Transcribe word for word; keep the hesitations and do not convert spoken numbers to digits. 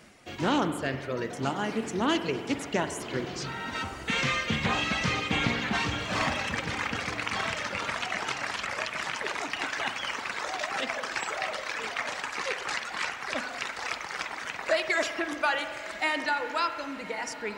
Now on Central, it's live, it's lively, it's Gas Street. Thank you, everybody, and uh, welcome to Gas Street.